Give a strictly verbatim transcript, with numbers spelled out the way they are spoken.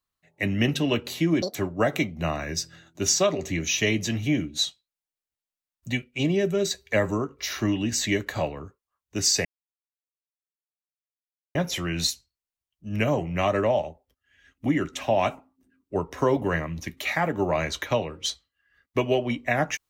and mental acuity to recognize the subtlety of shades and hues. Do any of us ever truly see a color the same? The answer is no, not at all. We are taught or programmed to categorize colors, but what we actually